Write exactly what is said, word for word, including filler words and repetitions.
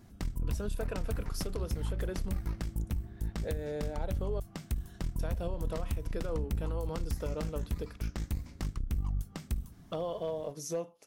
بس انا مش فاكر، انا فاكر قصته بس مش فاكر اسمه. آه عارف هو ساعتها هو متوحد كده، وكان هو مهندس طيران لو تفتكر. اه اه بالظبط.